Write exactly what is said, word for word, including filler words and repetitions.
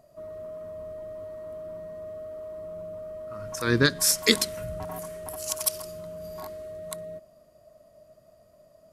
So that's it.